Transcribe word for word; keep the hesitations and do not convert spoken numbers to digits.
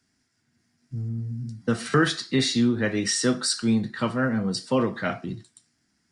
The first issue had a silk-screened cover and was photocopied.